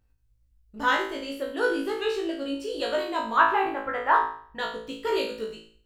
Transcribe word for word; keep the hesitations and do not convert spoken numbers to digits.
భారతదేశంలో రిజర్వేషన్ల గురించి ఎవరైనా మాట్లాడినప్పుడల్లా నాకు తిక్కరేగుతుంది.